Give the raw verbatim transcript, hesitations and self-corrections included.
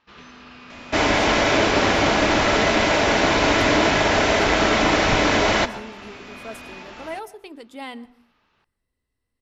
But I also think that Jen